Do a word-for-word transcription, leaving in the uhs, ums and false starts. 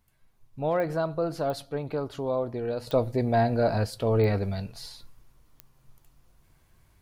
More examples are sprinkled throughout the rest of the manga as story elements.